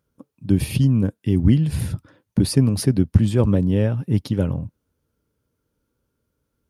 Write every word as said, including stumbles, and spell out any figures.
de Finn et Wilf peut s'énoncer de plusieurs manières équivalentes.